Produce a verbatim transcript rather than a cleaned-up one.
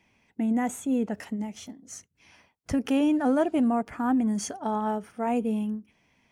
may not see the connections. To gain a little bit more prominence of writing,